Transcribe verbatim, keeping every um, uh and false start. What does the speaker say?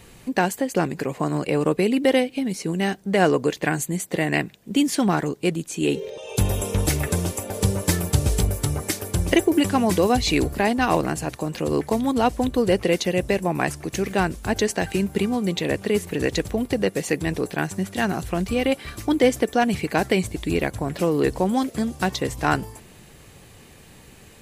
Astăzi, la microfonul Europei Libere, emisiunea Dialoguri Transnistrene, din sumarul ediției. Republica Moldova și Ucraina au lansat controlul comun la punctul de trecere Pervomaisk-Ciurgan, acesta fiind primul din cele treisprezece puncte de pe segmentul transnistrean al frontierei, unde este planificată instituirea controlului comun în acest an.